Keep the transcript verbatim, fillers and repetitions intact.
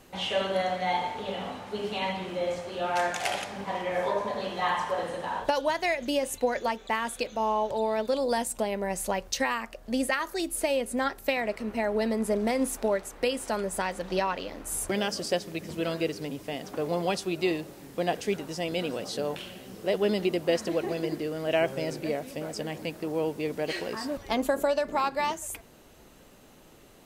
Show them that, you know, we can do this, we are a competitor. Ultimately, that's what it's about. But whether it be a sport like basketball or a little less glamorous like track, these athletes say it's not fair to compare women's and men's sports based on the size of the audience. We're not successful because we don't get as many fans, but when once we do, we're not treated the same anyway. So let women be the best at what women do and let our fans be our fans, and I think the world will be a better place. And for further progress,